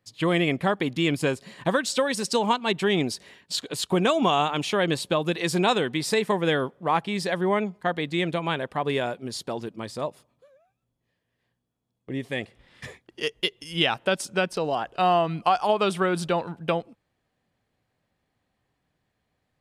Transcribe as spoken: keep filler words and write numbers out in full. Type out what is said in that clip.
joining, and Carpe Diem says, I've heard stories that still haunt my dreams. Squinoma, I'm sure I misspelled it, is another. Be safe over there, Rockies, everyone. Carpe Diem, don't mind. I probably uh, misspelled it myself. What do you think? It, it, yeah, that's that's a lot. Um, all those roads don't don't